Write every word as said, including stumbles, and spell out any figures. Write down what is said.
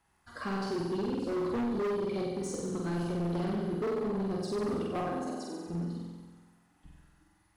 K T B soll grundlegende Kenntnisse im Bereich der modernen Hybrid-Kommunikation und Organisation vermitteln.